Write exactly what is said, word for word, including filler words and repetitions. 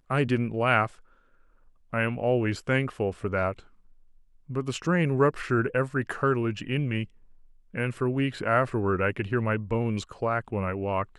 I didn't laugh. I am always thankful for that. But the strain ruptured every cartilage in me, and for weeks afterward I could hear my bones clack when I walked.